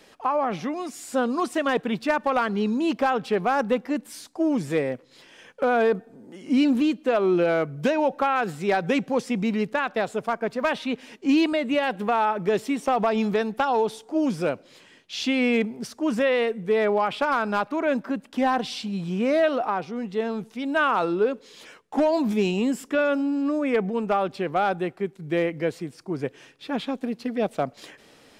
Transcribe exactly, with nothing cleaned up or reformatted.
au ajuns să nu se mai priceapă la nimic altceva decât scuze. Invită-l, dă ocazia, dă-i posibilitatea să facă ceva și imediat va găsi sau va inventa o scuză. Și scuze de o așa natură încât chiar și el ajunge în final convins că nu e bun de altceva decât de găsit scuze. Și așa trece viața.